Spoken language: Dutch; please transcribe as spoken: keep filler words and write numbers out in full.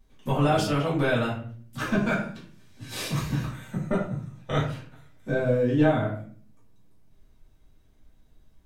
Mogen luisteraars ook bellen? uh, ja.